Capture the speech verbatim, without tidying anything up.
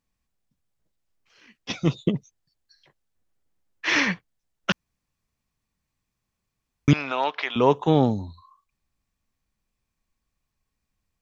Uy, no, qué loco.